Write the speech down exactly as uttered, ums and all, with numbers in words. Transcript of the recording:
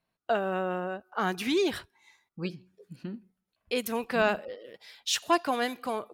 euh, induire. Oui. Mmh. Et donc, euh, je crois quand même qu'on,